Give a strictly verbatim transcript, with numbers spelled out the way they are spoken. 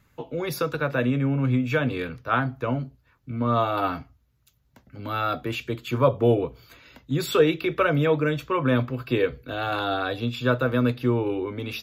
um em Santa Catarina e um no Rio de Janeiro, tá? Então, uma, uma perspectiva boa. Isso aí que para mim é o grande problema, porque ah, a gente já está vendo aqui o, o Ministério